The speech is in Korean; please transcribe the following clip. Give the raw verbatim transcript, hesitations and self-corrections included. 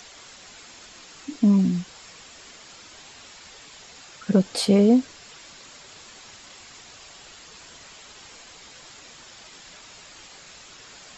음. 그렇지.